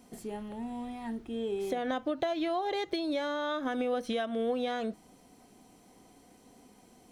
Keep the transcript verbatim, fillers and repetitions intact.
Wasiamu yanki Sana puta yore tinya Hami wasiamu yanki